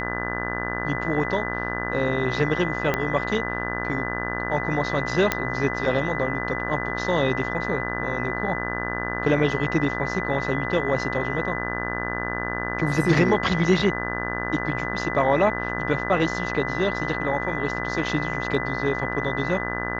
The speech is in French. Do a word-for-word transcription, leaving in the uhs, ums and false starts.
Mais pour autant, euh, j'aimerais vous faire remarquer que en commençant à dix heures, vous êtes vraiment dans le top un pour cent des Français. Ouais. On est au courant. Que la majorité des Français commencent à huit heures ou à sept heures du matin. Que vous êtes c'est vraiment privilégiés. Et que du coup, ces parents-là, ils peuvent pas rester jusqu'à dix heures. C'est-à-dire que leur enfant va rester tout seul chez eux jusqu'à deux heures, enfin pendant deux heures.